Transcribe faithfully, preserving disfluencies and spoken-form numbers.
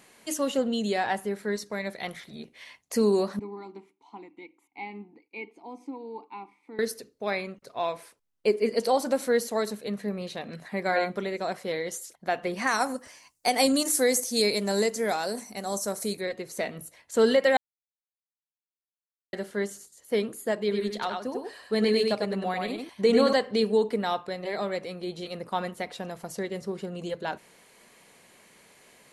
social media as their first point of entry to the world of politics. And it's also a first point of it, it, it's also the first source of information regarding political affairs that they have. And I mean first here in a literal and also a figurative sense. So literal are the first things that they reach out to when they wake up in the morning. They know that they've woken up when they're already engaging in the comment section of a certain social media platform.